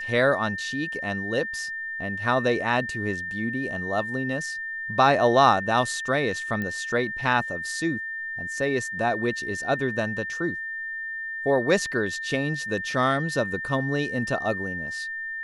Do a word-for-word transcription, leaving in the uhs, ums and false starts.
hair on cheek and lips, and how they add to his beauty and loveliness? By Allah, thou strayest from the straight path of sooth, and sayest that which is other than the truth. For whiskers change the charms of the comely into ugliness.